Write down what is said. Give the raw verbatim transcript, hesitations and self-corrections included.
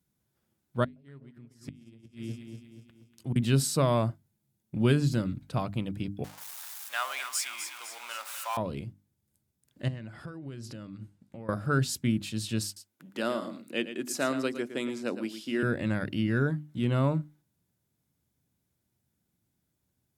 Right here we can see, we just saw wisdom talking to people. Now we can see the woman of folly. And her wisdom or her speech is just dumb. It, it, it sounds like the things that we hear in our ear, you know?